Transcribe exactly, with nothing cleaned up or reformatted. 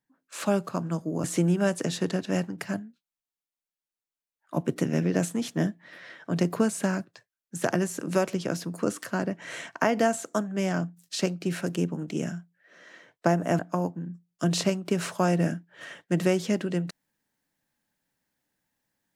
vollkommene Ruhe, dass sie niemals erschüttert werden kann. Oh bitte, wer will das nicht, ne? Und der Kurs sagt, das ist alles wörtlich aus dem Kurs gerade, all das und mehr schenkt die Vergebung dir beim Augen und schenkt dir Freude, mit welcher du dem